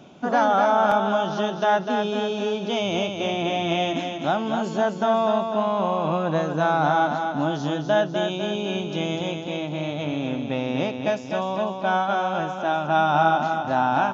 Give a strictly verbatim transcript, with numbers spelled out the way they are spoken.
मुजदा दीजे के गमज़दों को रज़ा, मुजदा दीजे के बेकसों का सहारा।